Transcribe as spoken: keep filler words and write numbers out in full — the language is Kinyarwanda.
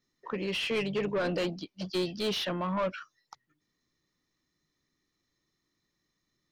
kuri ishuri ry'u Rwanda ryigisha amahoro